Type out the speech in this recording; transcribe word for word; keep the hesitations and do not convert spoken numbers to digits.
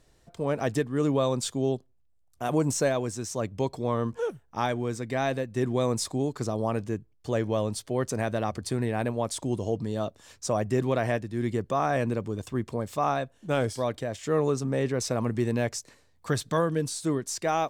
Point, I did really well in school. I wouldn't say I was this like bookworm. I was a guy that did well in school because I wanted to play well in sports and have that opportunity, and I didn't want school to hold me up. So I did what I had to do to get by. I ended up with a three point five. Nice. Broadcast journalism major. I said I'm going to be the next Chris Berman, Stuart Scott.